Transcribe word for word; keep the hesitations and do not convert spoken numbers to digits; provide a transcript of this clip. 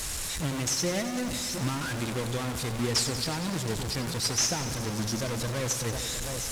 M S N, ma vi ricordo anche B S Channel su centosessanta del digitale terrestre